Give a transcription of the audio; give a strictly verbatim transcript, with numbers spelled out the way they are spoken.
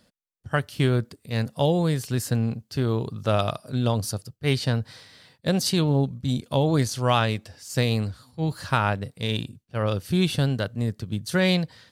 percute and always listen to the lungs of the patient. And she will be always right saying who had a pleural effusion that needed to be drained,